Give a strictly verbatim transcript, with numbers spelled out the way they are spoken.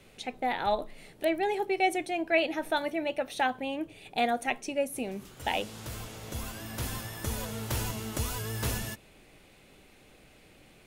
check that out. But I really hope you guys are doing great and have fun with your makeup shopping, and I'll talk to you guys soon. Bye.